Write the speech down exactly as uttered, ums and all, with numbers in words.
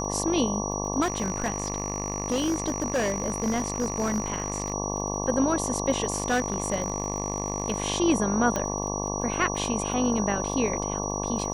Smee, much impressed, gazed at the bird as the nest was borne past, but the more suspicious Starkey said, "If she's a mother, perhaps she's hanging about here to help Peter."